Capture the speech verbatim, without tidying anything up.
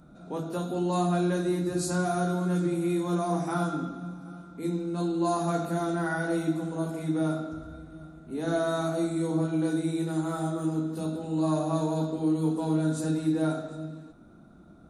واتقوا الله الذي تساءلون به والأرحام إن الله كان عليكم رقيبا يا أيها الذين آمنوا اتقوا الله وقولوا قولا سديدا